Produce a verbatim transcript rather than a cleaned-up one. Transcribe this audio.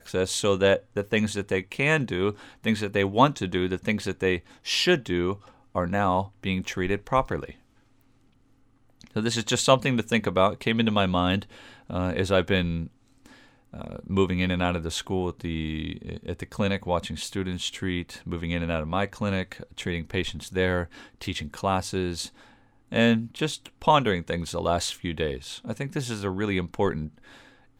access so that the things that they can do, things that they want to do, the things that they should do are now being treated properly. So this is just something to think about. It came into my mind uh, as I've been uh, moving in and out of the school at the at the clinic, watching students treat, moving in and out of my clinic, treating patients there, teaching classes, and just pondering things the last few days. I think this is a really important